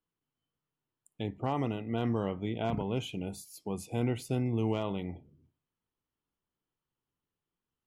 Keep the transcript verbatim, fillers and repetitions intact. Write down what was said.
A prominent member of the abolitionists was Henderson Llewellyn.